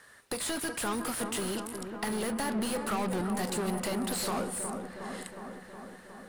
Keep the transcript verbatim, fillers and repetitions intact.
Picture the trunk of a tree and let that be a problem that you intend to solve.